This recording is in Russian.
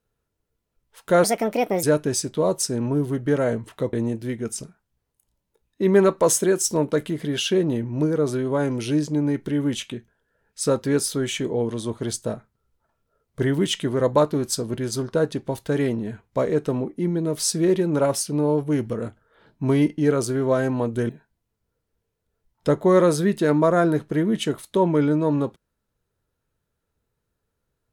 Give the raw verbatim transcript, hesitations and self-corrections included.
В каждой конкретно взятой ситуации мы выбираем, в какой не двигаться. Именно посредством таких решений мы развиваем жизненные привычки, соответствующие образу Христа. Привычки вырабатываются в результате повторения, поэтому именно в сфере нравственного выбора мы и развиваем модель. Такое развитие моральных привычек в том или ином направлении